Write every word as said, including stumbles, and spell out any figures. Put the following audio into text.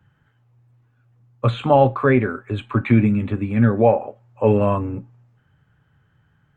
A small crater is protruding into the inner wall along